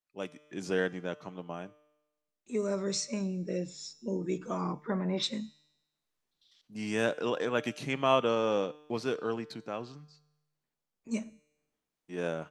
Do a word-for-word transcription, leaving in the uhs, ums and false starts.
Like, is there any that come to mind? You ever seen this movie called Premonition? Yeah, like it came out. Uh, was it early two thousands? Yeah. Yeah.